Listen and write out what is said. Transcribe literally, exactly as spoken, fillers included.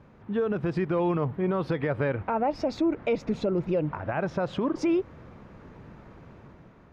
Yo necesito uno y no sé qué hacer. Adarsasur es tu solución. ¿Adarsasur? Sí.